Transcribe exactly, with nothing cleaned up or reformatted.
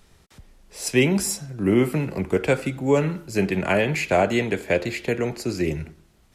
Sphinx, Löwen und Götterfiguren sind in allen Stadien der Fertigstellung zu sehen.